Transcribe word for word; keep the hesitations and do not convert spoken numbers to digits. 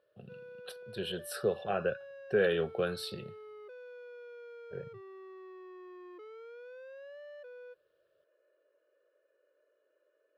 嗯，就是策划的，对，有关系，对。